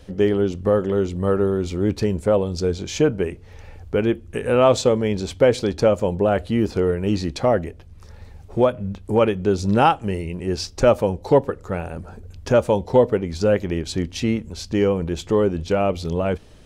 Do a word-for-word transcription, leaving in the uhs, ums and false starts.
Dealers, burglars, murderers, routine felons, as it should be. But it, it also means especially tough on black youth who are an easy target. What, what it does not mean is tough on corporate crime, tough on corporate executives who cheat and steal and destroy the jobs and life.